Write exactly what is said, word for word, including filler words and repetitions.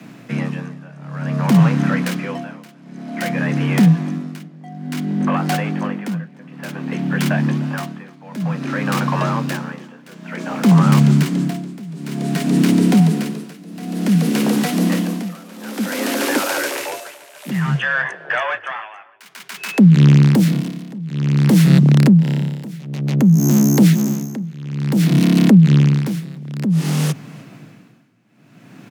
The engines uh, running normally. Very good fuel now. Very good I P Us. Velocity twenty-two fifty-seven feet per second. Altitude four point three nautical miles. Downrange distance three nautical miles. Engines throttling up. Three engine out. Outer four percent. Challenger, go and throttle up.